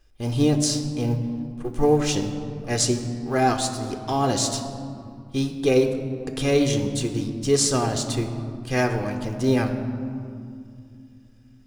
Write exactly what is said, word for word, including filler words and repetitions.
and hence, in proportion as he roused the honest, he gave occasion to the dishonest to cavil and condemn.